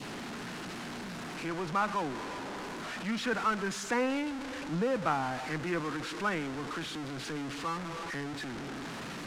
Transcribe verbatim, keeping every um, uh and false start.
Here was my goal. You should understand, live by, and be able to explain what Christians are saved from and to.